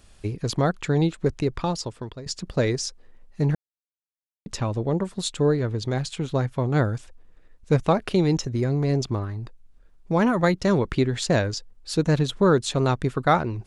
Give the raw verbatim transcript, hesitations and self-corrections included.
As Mark journeyed with the apostle from place to place and heard him tell the wonderful story of his master's life on earth, the thought came into the young man's mind, why not write down what Peter says, so that his words shall not be forgotten?